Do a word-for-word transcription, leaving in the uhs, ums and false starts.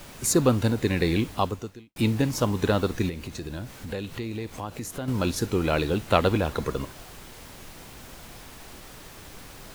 മത്സ്യബന്ധനത്തിനിടയിൽ അബദ്ധത്തിൽ ഇന്ത്യൻ സമുദ്രാതിർത്തി ലംഘിച്ചതിന് ഡെൽറ്റയിലെ പാകിസ്ഥാൻ മത്സ്യത്തൊഴിലാളികൾ തടവിലാക്കപ്പെടുന്നു.